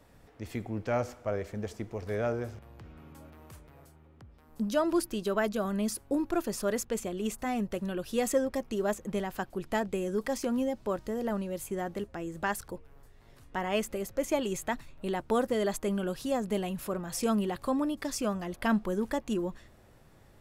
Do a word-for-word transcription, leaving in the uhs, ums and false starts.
dificultad para diferentes tipos de edades. John Bustillo Bayón es un profesor especialista en tecnologías educativas de la Facultad de Educación y Deporte de la Universidad del País Vasco. Para este especialista, el aporte de las tecnologías de la información y la comunicación al campo educativo